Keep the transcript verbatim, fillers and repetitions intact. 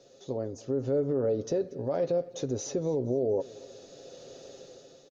influence reverberated right up to the Civil War.